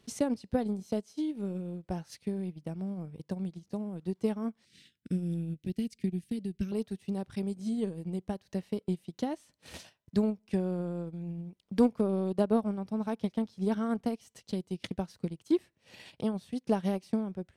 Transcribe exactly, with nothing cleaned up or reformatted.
poussé un petit peu à l'initiative euh, parce que, évidemment, euh, étant militant de terrain, euh, peut-être que le fait de parler toute une après-midi euh, n'est pas tout à fait efficace. Donc, euh, donc euh, d'abord, on entendra quelqu'un qui lira un texte qui a été écrit par ce collectif, et ensuite la réaction un peu plus